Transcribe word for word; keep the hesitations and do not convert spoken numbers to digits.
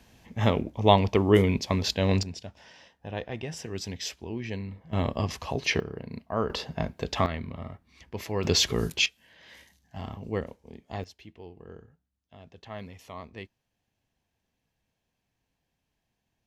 uh, along with the runes on the stones and stuff, that I, I guess there was an explosion uh, of culture and art at the time uh, before the Scourge, uh, where as people were, uh, at the time they thought they